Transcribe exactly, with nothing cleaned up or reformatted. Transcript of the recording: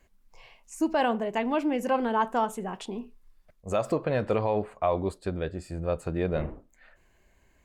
Super, Ondrej, tak môžeme ísť rovno na to, asi začni. Zastúpenie trhov v auguste dvetisícdvadsaťjeden.